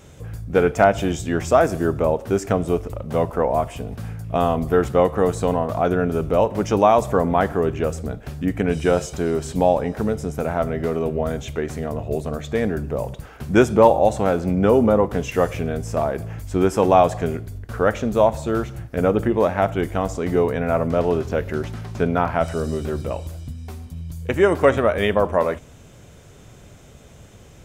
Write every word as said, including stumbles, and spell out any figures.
that attaches your size of your belt, this comes with a Velcro option. Um, there's Velcro sewn on either end of the belt, which allows for a micro adjustment. You can adjust to small increments instead of having to go to the one inch spacing on the holes on our standard belt. This belt also has no metal construction inside, so this allows corrections officers and other people that have to constantly go in and out of metal detectors to not have to remove their belt. If you have a question about any of our products,